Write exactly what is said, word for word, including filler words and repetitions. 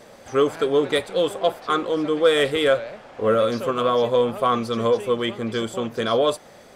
proof that will get us off and underway here. We're in front of our home fans and hopefully we can do something. I was